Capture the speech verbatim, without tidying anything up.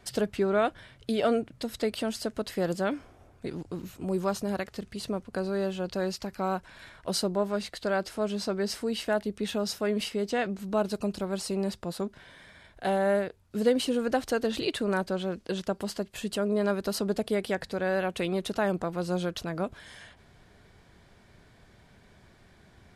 ostre pióro i on to w tej książce potwierdza. Mój własny charakter pisma pokazuje, że to jest taka osobowość, która tworzy sobie swój świat i pisze o swoim świecie w bardzo kontrowersyjny sposób. Wydaje mi się, że wydawca też liczył na to, że, że ta postać przyciągnie nawet osoby takie jak ja, które raczej nie czytają Pawła Zarzecznego.